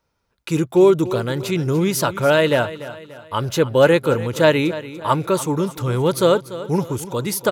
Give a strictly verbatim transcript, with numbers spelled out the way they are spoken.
किरकोळ दुकानांची नवी सांखळ आयल्या. आमचे बरे कर्मचारी आमकां सोडून थंय वचत म्हूण हुसको दिसता.